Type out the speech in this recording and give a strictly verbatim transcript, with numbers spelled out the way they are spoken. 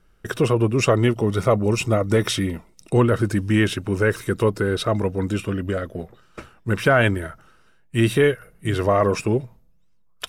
εκτός από τον Ντούσαν Ιβκοβιτς δεν θα μπορούσε να αντέξει όλη αυτή την πίεση που δέχτηκε τότε σαν προπονητής του Ολυμπιακού. Με ποια έννοια? Είχε εις βάρος του